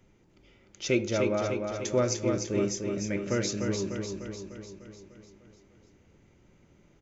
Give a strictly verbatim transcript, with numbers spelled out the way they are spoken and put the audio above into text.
Cheikh Jawah, twas viewed place in Macpherson Road.